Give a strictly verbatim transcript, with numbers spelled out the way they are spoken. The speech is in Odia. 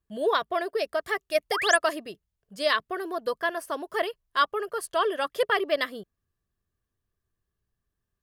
ମୁଁ ଆପଣଙ୍କୁ ଏକଥା କେତେ ଥର କହିବି ଯେ ଆପଣ ମୋ ଦୋକାନ ସମ୍ମୁଖରେ ଆପଣଙ୍କ ଷ୍ଟଲ୍ ରଖିପାରିବେ ନାହିଁ?